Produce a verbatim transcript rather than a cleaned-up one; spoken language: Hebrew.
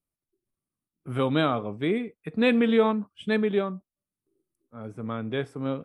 ואומר הערבי, אתנין מיליון, שני מיליון. אז המהנדס אומר,